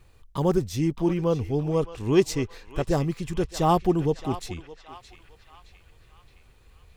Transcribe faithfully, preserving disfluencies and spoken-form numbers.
আমাদের যে পরিমাণ হোমওয়ার্ক রয়েছে তাতে আমি কিছুটা চাপ অনুভব করছি।